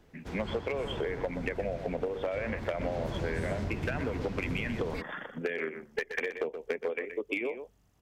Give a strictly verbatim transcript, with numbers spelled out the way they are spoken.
Nosotros, eh, como ya como, como todos saben, estamos eh, garantizando el cumplimiento del decreto de Poder Ejecutivo